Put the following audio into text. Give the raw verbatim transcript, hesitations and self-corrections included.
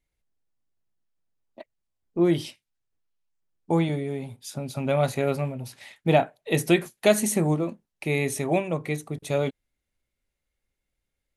Uy, uy, uy, uy, son, son demasiados números. Mira, estoy casi seguro que según lo que he escuchado